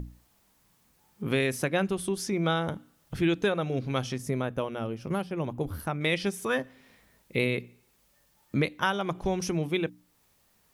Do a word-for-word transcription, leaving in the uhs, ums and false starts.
וסגן טוסו סיימה אפילו יותר נמוך ממה שסיימה את העונה הראשונה שלו, מקום חמש עשרה, מעל המקום שמוביל